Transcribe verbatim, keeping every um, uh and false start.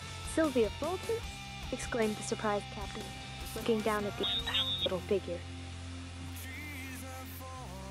Sylvia Fulton? Exclaimed the surprised captain, looking down at the little figure.